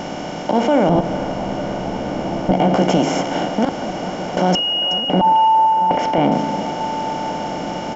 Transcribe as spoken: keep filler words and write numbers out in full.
Overall, equities not expand.